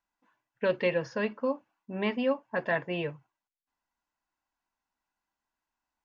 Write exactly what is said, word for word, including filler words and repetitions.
Proterozoico medio a tardío.